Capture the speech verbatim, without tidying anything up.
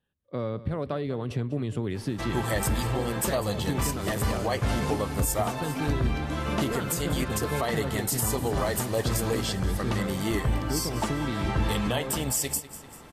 呃，飘落到一个完全不明所以的世界。Who has equal intelligence as the white people of the South? He continued to fight against civil rights legislation for many years. In nineteen sixty.